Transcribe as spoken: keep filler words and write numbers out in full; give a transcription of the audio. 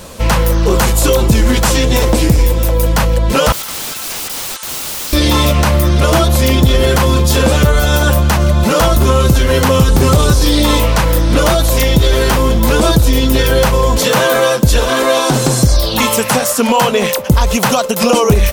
It's a testimony, I give God the glory.